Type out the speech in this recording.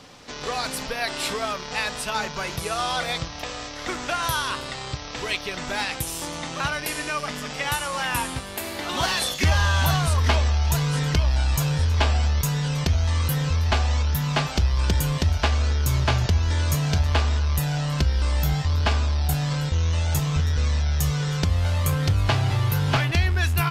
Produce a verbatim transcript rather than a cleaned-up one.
Broad spectrum, antibiotic. Breaking backs. I don't even know what's a Cadillac. Let's go!